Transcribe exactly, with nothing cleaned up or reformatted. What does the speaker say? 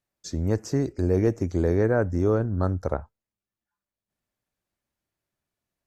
Sinetsi legetik legera dioen mantra.